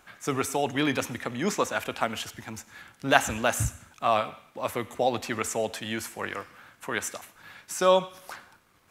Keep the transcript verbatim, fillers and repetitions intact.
the result really doesn't become useless after time, it just becomes less and less uh, of a quality result to use for your, for your stuff. So